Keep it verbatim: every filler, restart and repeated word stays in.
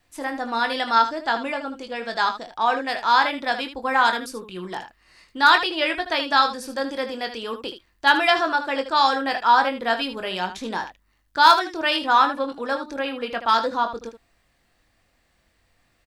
சிறந்த மாநிலமாக தமிழகம் திகழ்வதாக ஆளுநர் ஆர் என் ரவி புகழாரம் சூட்டியுள்ளார். நாட்டின் எழுபத்தைந்தாவது சுதந்திர தினத்தையொட்டி தமிழக மக்களுக்கு ஆளுநர் ஆர் என் ரவி உரையாற்றினார். காவல்துறை, ராணுவம், உளவுத்துறை உள்ளிட்ட பாதுகாப்புத்துறை